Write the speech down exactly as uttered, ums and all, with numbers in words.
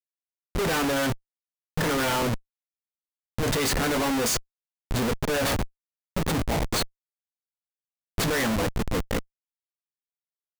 Go down there, looking around. The taste kind of on this of the cliff. It's very unlikely.